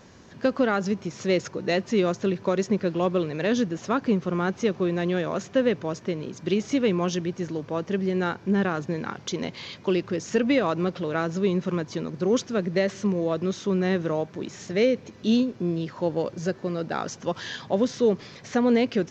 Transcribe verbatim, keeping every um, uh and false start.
Kako razviti svest kod dece i ostalih korisnika globalne mreže da svaka informacija koju na njoj ostave postaje neizbrisiva i može biti zloupotrebljena na razne načine? Koliko je Srbija odmakla u razvoju informacionog društva, gde smo u odnosu na Evropu i svet i njihovo zakonodavstvo? Ovo su samo neke od